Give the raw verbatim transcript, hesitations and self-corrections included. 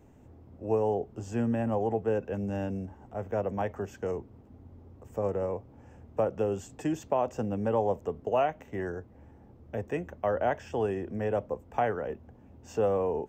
we'll zoom in a little bit, and then I've got a microscope photo. But those two spots in the middle of the black here, I think are actually made up of pyrite. So